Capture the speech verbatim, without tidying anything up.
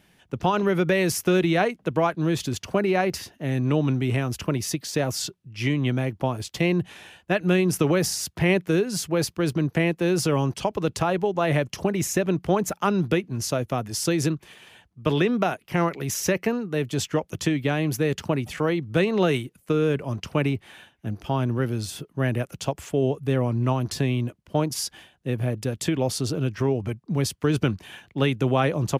The Pine River Bears thirty-eight, the Brighton Roosters twenty-eight and Normanby Hounds twenty-six, South's Junior Magpies ten. That means the West Panthers, West Brisbane Panthers, are on top of the table. They have twenty-seven points, unbeaten so far this season. Bulimba currently second. They've just dropped the two games. They're twenty-three. Beenleigh third on twenty. And Pine Rivers round out the top four. They're on nineteen points. They've had uh, two losses and a draw, but West Brisbane lead the way on top.